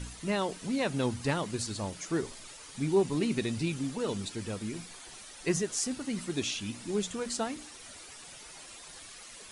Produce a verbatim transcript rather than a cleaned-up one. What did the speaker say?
Now, we have no doubt this is all true. We will believe it, indeed we will, Mister W. Is it sympathy for the sheep you wish to excite?